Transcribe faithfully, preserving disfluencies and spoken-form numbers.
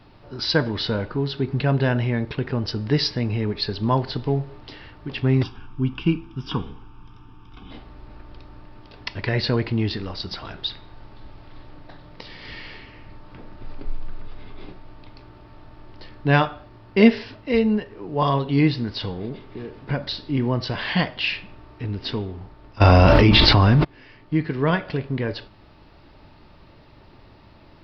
several circles, we can come down here and click onto this thing here which says multiple, which means we keep the tool. Okay, so we can use it lots of times. Now, if in while using the tool, perhaps you want to hatch in the tool uh, each time, you could right click and go to